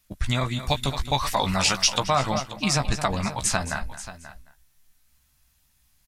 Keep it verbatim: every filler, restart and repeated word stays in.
Kupniowi potok pochwał na rzecz towaru i zapytałem o cenę.